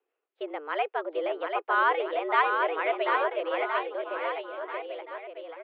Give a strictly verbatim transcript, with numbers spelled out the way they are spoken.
இந்த மலைப்பகுதியில எப்ப பாரு ஏந்தா இந்த மழை பெய்யுதோ தெரியல.